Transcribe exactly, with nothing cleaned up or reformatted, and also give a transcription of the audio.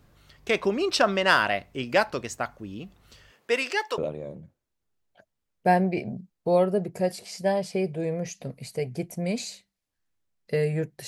che comincia a menare il gatto che sta qui. Per il gatto yani. Ben bir, bu arada birkaç kişiden şey duymuştum. İşte gitmiş e, yurt